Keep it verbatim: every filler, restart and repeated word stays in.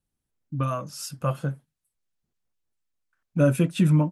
Bah, c'est parfait. Bah, effectivement.